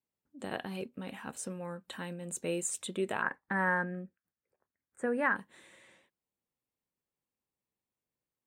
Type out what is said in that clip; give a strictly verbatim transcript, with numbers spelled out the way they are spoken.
that I might have some more time and space to do that. Um, so yeah.